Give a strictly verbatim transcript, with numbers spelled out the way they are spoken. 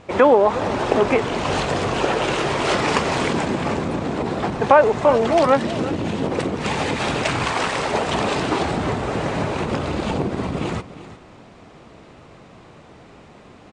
Door, it'll get the boat will fall in water.